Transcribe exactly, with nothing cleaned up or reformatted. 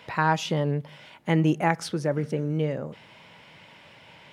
passion, and the X was everything new.